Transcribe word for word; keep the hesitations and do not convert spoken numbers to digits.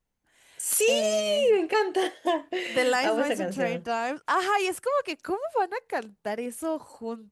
Sí, Eh, me encanta. The Lines Amo esa Went to Train canción. Times. Ajá, y es como que, ¿cómo van a cantar eso juntos?